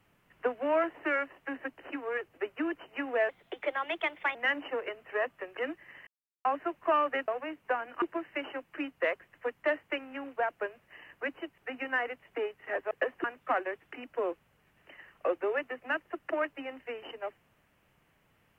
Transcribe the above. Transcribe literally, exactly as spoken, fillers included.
The war serves to secure the huge U S economic and financial interest in, also called it always done on superficial pretext for testing new weapons, which it, the United States has on colored people. Although it does not support the invasion of